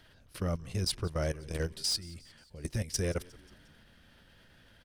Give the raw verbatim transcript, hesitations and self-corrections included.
from his provider there to see what he thinks. They had a